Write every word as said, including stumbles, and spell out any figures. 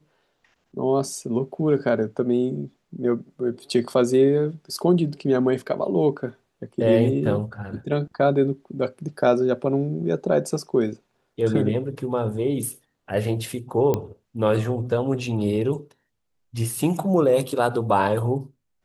Nossa, loucura, cara. Eu também eu, eu tinha que fazer escondido, que minha mãe ficava louca. Eu queria É, me, então, me cara. trancar dentro da, de casa já pra não ir atrás dessas coisas. Eu me lembro que uma vez a gente ficou, nós juntamos dinheiro de cinco moleque lá do bairro.